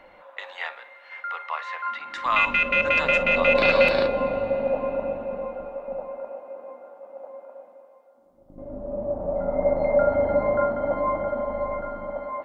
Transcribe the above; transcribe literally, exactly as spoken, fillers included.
in Yemen, but by seventeen twelve, the Dutch replied to contact.